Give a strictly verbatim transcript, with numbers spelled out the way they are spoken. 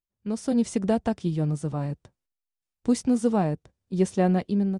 Но Соня всегда так ее называет. Пусть называет, если она именно